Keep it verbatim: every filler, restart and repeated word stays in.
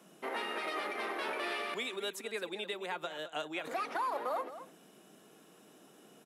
We let's get together. We need to. We have a. Uh, we have.